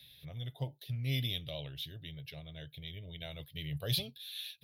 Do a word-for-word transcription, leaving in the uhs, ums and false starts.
and I'm going to quote Canadian dollars here, being that John and I are Canadian, we now know Canadian pricing.